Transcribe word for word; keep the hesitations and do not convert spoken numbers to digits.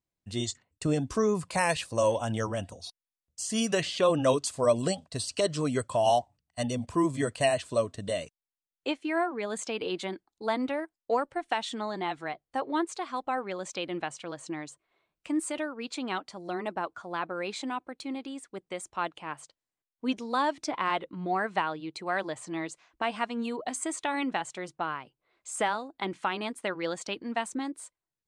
to improve cash flow on your rentals. See the show notes for a link to schedule your call and improve your cash flow today. If you're a real estate agent, lender, or professional in Everett that wants to help our real estate investor listeners, consider reaching out to learn about collaboration opportunities with this podcast. We'd love to add more value to our listeners by having you assist our investors buy, sell, and finance their real estate investments,